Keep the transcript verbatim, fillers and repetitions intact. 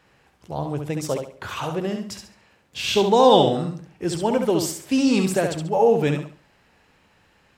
along with things like covenant. Shalom is one of those themes that's woven